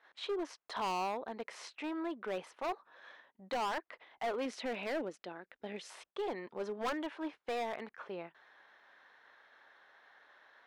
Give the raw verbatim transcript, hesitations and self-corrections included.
She was tall and extremely graceful, dark, at least her hair was dark, but her skin was wonderfully fair and clear.